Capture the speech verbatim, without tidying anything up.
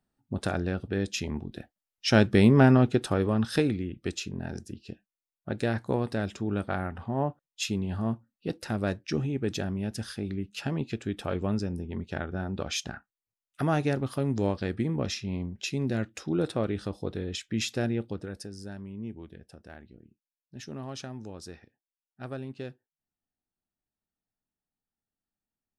متعلق به چین بوده. شاید به این معنا که تایوان خیلی به چین نزدیکه و گهگاه در طول قرنها چینی‌ها یه توجهی به جمعیت خیلی کمی که توی تایوان زندگی می‌کردن داشتن. اما اگر بخوایم واقع بین باشیم، چین در طول تاریخ خودش بیشتر یه قدرت زمینی بوده تا دریایی. نشونه‌هاش هم واضحه. اول اینکه